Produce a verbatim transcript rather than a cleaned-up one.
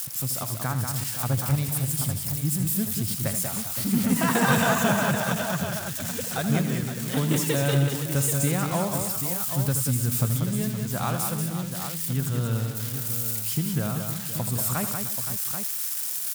Das ist arrogant, aber ich kann Ihnen versichern, wir sind wirklich besser. Angenehm. Und äh, dass der auch, und dass diese Familien, diese Adelsfamilien, ihre Kinder auch so frei